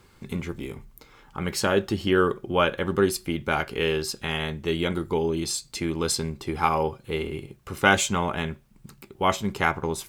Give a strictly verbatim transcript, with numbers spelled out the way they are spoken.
interview. I'm excited to hear what everybody's feedback is and the younger goalies to listen to how a professional and Washington Capitals